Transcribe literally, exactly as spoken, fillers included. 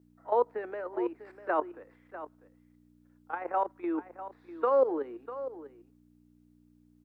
ultimately, ultimately selfish. selfish. I help you, I help you solely, solely